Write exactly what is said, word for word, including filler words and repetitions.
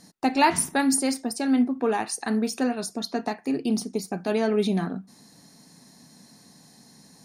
Teclats van ser especialment populars en vista la resposta tàctil insatisfactòria de l'original.